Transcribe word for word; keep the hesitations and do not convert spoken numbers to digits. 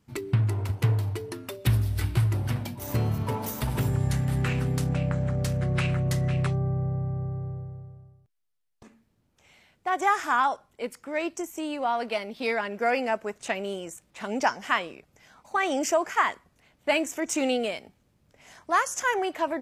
大家好, it's great to see you all again here on Growing Up with Chinese, 成长汉语. 欢迎收看. Thanks for tuning in. Last time we covered